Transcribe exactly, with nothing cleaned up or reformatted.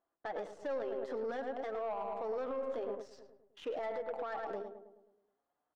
But it's silly to live at all for little things, she added quietly.